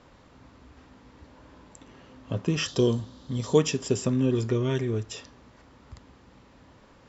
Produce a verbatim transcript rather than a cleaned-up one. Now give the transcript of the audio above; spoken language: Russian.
а ты что не хочеться со мной разговаривать